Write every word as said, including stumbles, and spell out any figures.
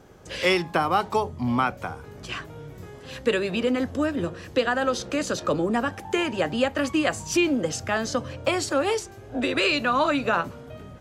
El tabaco mata. Ya. Pero vivir en el pueblo, pegada a los quesos como una bacteria día tras día, sin descanso, eso es divino, oiga.